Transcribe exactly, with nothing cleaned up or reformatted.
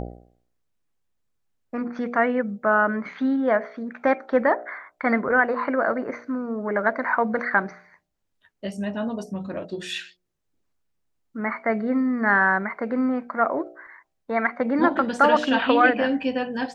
انتي طيب، آم، في في كتاب كده كانوا بيقولوا عليه حلو قوي، اسمه لغات الحب الخمس. سمعت عنه بس ما قرأتوش. محتاجين آه، محتاجين نقرأه، يعني محتاجين ممكن بس نتطوق رشحي للحوار لي كام ده. كتاب نفس